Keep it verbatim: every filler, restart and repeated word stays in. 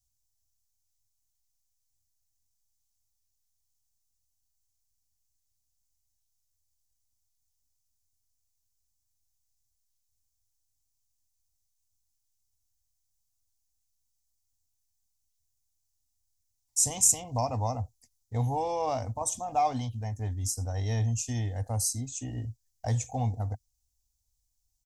Sim, sim, bora, bora. Eu vou, eu posso te mandar o link da entrevista, daí a gente, aí tu assiste, a gente come.